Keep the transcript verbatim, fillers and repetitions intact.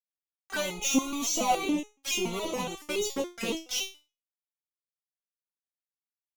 I'm truly sorry. She now on a Facebook page.